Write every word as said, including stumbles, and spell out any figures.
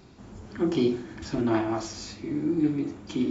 Okay, so now I ask you, okay,